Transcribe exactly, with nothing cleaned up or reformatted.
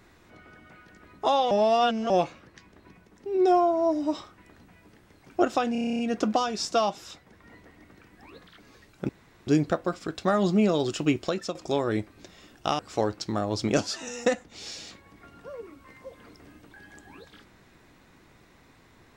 Oh, no. No. What if I needed to buy stuff? I'm doing prep work for tomorrow's meals, which will be plates of glory. Uh, for tomorrow's meals.